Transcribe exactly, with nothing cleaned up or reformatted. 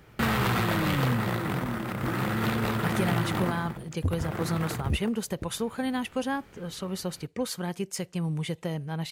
Martina Mačková, děkuji za pozornost vám všem, kdo jste poslouchali náš pořad. V souvislosti Plus vrátit se k němu můžete na naší